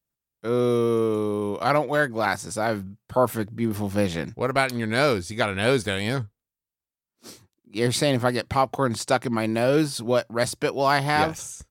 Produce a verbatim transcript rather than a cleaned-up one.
Oh, I don't wear glasses. I have perfect, beautiful vision. What about in your nose? You got a nose, don't you? You're saying if I get popcorn stuck in my nose, what respite will I have? Yes.